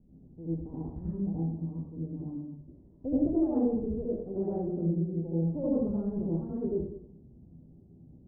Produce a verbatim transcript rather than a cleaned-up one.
with uh, and benchmark design. In some ways, the switch away from uniform core design or hybrid